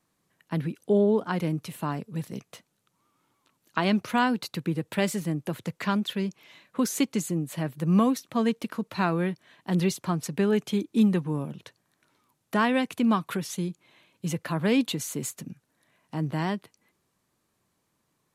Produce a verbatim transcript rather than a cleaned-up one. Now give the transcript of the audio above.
and we all identify with it. I am proud to be the president of the country whose citizens have the most political power and responsibility in the world. Direct democracy is a courageous system, and that